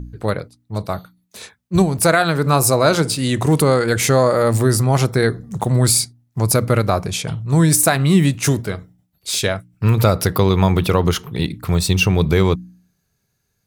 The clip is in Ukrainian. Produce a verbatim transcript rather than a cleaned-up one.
поряд. Отак. Ну, це реально від нас залежить, і круто, якщо ви зможете комусь оце передати ще. Ну і самі відчути ще. Ну так, це коли, мабуть, робиш комусь іншому диво.